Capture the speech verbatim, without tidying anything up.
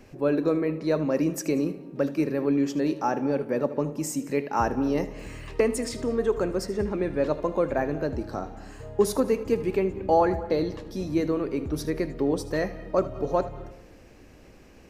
World government या marines के नहीं बल्कि रेवोल्यूशनरी आर्मी और वेगापंक की सीक्रेट आर्मी है। टेन सिक्सटी टू में जो कन्वर्सेशन हमें वेगापंक और ड्रैगन का दिखा उसको देख के वी कैन ऑल टेल कि ये दोनों एक दूसरे के दोस्त हैं और बहुत